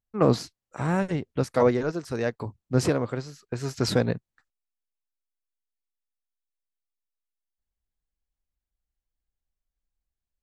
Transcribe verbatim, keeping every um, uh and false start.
Los, ay, los Caballeros del Zodiaco. No sé si a lo mejor esos, esos te suenen.